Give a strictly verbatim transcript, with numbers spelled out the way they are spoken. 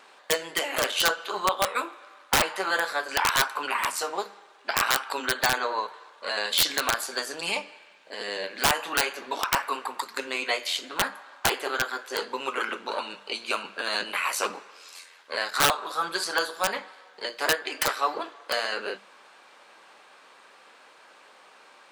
اندحر شطو بقعو ايتبرخت لعاتكم لحسبوت لعاتكم لدانو شلمات سلازنيه لايتو لايت بقعاتكم كم كتقلني لايت شلمات ايتبرخت بمدر لبقم ايام نحسبو خمسة سلازخانه تردي كخون